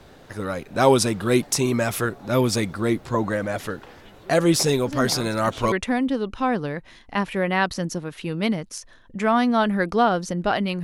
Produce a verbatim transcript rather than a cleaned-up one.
Right. That was a great team effort. That was a great program effort. Every single person in our program returned to the parlor after an absence of a few minutes, drawing on her gloves and buttoning